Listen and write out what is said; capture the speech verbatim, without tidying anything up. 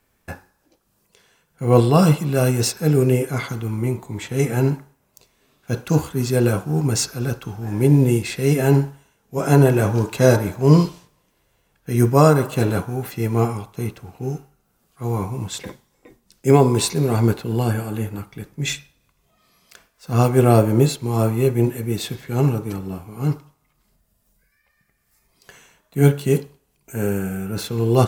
فوالله لا يسألني أحد منكم شيئا فتخرج له مسألته مني شيئا وأنا له كاره فيبارك له فيما أعطيته. Ravahu Müslim. İmam Müslim rahmetullahi aleyh nakletmiş. Sahabi Rabbimiz Muaviye bin Ebi Süfyan radıyallahu anh diyor ki e, Resulullah